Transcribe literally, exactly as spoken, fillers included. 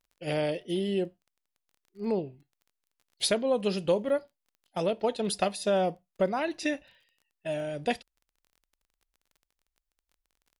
Е, і, ну, все було дуже добре, але потім стався пенальті. Е, дехто